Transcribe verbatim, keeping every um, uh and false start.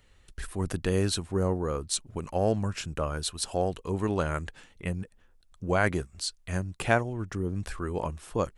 before the days of railroads, when all merchandise was hauled overland in wagons and cattle were driven through on foot.